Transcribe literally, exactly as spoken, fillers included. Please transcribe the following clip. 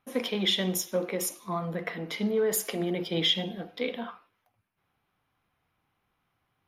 Specifications focus on the continuous communication of data.